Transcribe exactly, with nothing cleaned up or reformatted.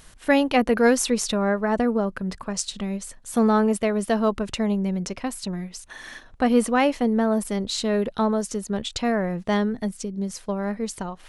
Frank at the grocery store rather welcomed questioners, so long as there was the hope of turning them into customers. But his wife and Millicent showed almost as much terror of them as did Miss Flora herself.